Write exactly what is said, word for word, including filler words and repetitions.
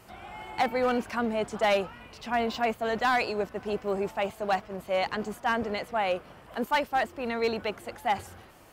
Everyone's come here today to try and show solidarity with the people who face the weapons here and to stand in its way. And so far it's been a really big success.